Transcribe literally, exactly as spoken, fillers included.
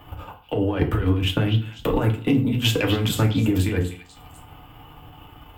a white privilege thing, but like it, you just everyone just like he gives you like